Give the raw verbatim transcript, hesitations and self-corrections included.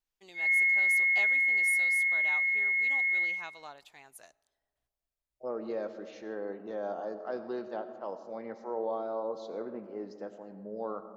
New Mexico, so everything is so spread out here. We don't really have a lot of transit. Oh yeah, for sure. Yeah, I, I lived out in California for a while, so everything is definitely more